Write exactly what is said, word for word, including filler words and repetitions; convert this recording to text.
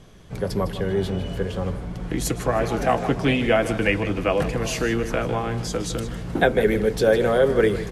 Got some opportunities and finished on them. Are you surprised with how quickly you guys have been able to develop chemistry with that line so soon? Uh, maybe, but uh, you know, everybody